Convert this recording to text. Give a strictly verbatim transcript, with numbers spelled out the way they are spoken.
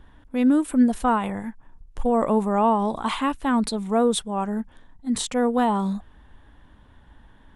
Remove from the fire. Pour over all a half ounce of rose water and stir well.